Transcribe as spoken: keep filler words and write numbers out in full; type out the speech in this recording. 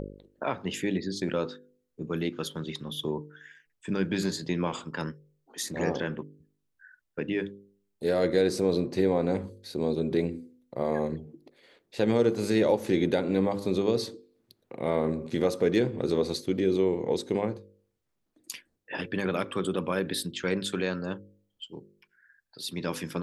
Ach, nicht viel. Ich sitze gerade, überlege, was man sich noch so für neue Business-Ideen machen kann. Bisschen Geld Ja, reinbekommen. Bei dir? ja, Geld ist immer so ein Thema, ne? Ist immer so ein Ding. Ähm, ich habe mir heute tatsächlich auch viel Gedanken gemacht und sowas. Ähm, wie war es bei dir? Also, was hast du dir so ausgemalt? Ja, ich bin ja gerade aktuell so dabei, ein bisschen traden zu lernen, ne? So, dass ich mir da auf jeden Fall